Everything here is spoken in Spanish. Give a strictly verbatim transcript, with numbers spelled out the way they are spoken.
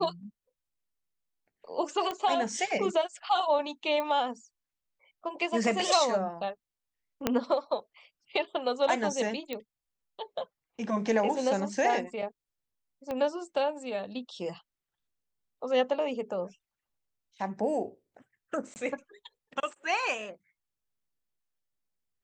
Usas, Ay, a- no sé, usas jabón y qué más. ¿Con qué un sacas el jabón? cepillo. Tal. No, pero no Ay, solo no con sé. cepillo. ¿Y con qué lo Es una uso? No sé. sustancia. Es una sustancia líquida. O sea, ya te lo dije todo. Shampoo. No sé. No sé.